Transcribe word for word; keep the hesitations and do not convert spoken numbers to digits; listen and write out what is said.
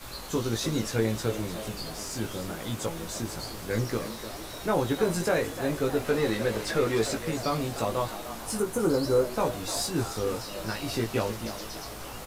做这个心理测验，测出你自己适合哪一种的市场人格。那我觉得更是在人格的分裂里面的策略，是可以帮你找到这个这个人格到底适合哪一些标的。